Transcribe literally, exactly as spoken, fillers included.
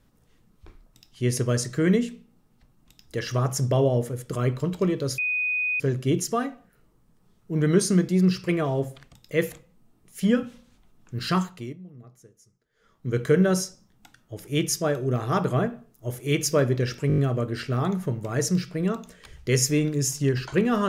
Hier ist der weiße König. Der schwarze Bauer auf F drei kontrolliert das Feld G zwei. Und wir müssen mit diesem Springer auf F vier einen Schach geben und matt setzen. Und wir können das auf E zwei oder H drei. Auf E zwei wird der Springer aber geschlagen vom weißen Springer. Deswegen ist hier Springer H